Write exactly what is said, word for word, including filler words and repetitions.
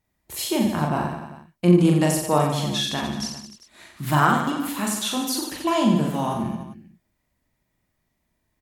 Pfchen aber, in dem das Bäumchen stand, war ihm fast schon zu klein geworden.